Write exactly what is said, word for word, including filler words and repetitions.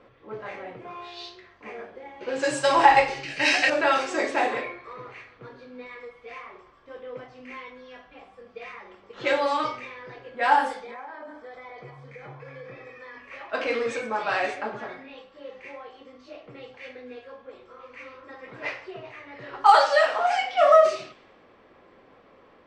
What that line is. Oh my god. This is so hectic. I don't know, I'm so excited. Kill. Yes. Okay, Lisa's my bias. I'm sorry. Oh shit! Oh my god!